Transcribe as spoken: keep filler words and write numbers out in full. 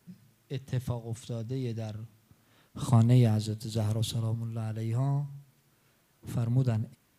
اتفاق افتاده در خانه حضرت زهرا سلام الله علیها فرمودن